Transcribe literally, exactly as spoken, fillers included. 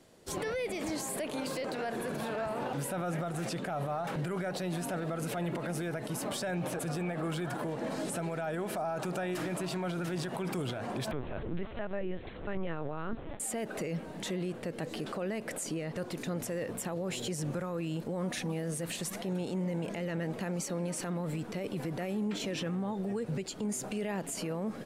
dowiedzieć już z takich rzeczy bardzo dużo. Wystawa jest bardzo ciekawa. Druga część wystawy bardzo fajnie pokazuje taki sprzęt codziennego użytku samurajów, a tutaj więcej się może dowiedzieć o kulturze i sztuce. Wystawa jest wspaniała. Sety, czyli te takie kolekcje dotyczące całości zbroi, łącznie ze wszystkimi innymi elementami, są niesamowite i wydaje mi się, że mogły być inspiracją